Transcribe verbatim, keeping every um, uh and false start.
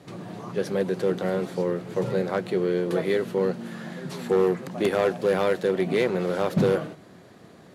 Just made the third round for, for playing hockey. We, we're here for for be hard, play hard every game, and we have to